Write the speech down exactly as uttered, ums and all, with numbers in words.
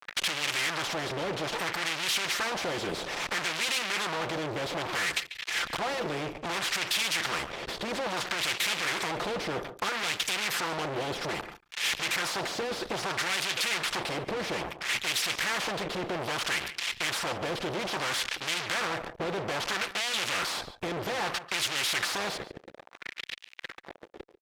to one of the industry's largest equity research franchises and the leading middle-market investment bank. Quietly and strategically, Stifel has built a company and culture unlike any firm on Wall Street. Because success is the drive it takes to keep pushing. It's the passion to keep investing. It's the best of each of us made better by the best in all of us. And that is where success